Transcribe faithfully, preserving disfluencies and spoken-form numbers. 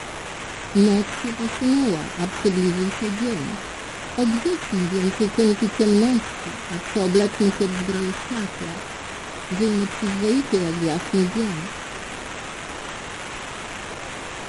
Noc się posunęła, a przybliżył się dzień. Odwykli więc uczynki ciemności, a przeobleczmy się w zbroję światła. Żyjmy przyzwoicie jak jasny dzień.